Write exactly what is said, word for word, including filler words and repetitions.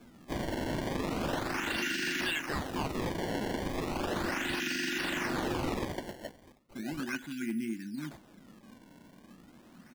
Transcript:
That's all you need, isn't it?